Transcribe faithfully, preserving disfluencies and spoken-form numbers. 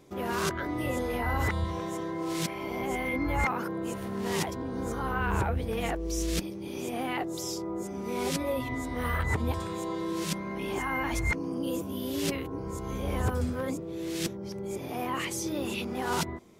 يا Angelia, noch gefallen habe, Herbst, Herbst, nämlich meine, wir hatten geliebt, der Mann, der sich noch